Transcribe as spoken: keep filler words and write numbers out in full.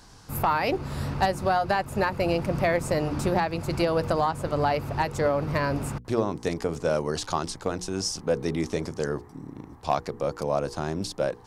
Fine as well. That's nothing in comparison to having to deal with the loss of a life at your own hands. People don't think of the worst consequences, but they do think of their pocketbook a lot of times. But